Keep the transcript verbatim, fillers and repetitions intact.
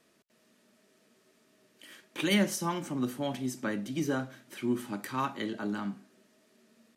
Play a song from the fourties by Deezer through Farkar El Alam.